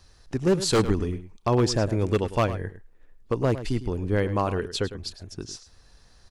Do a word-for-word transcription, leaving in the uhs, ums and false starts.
They live soberly, always having a little fire, but like people in very moderate circumstances.